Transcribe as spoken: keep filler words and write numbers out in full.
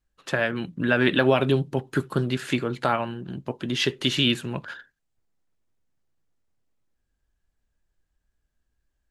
Cioè, la, la guardi un po' più con difficoltà, con un po' più di scetticismo.